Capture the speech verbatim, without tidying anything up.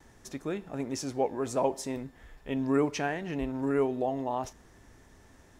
I think this is what results in, in real change and in real long lasting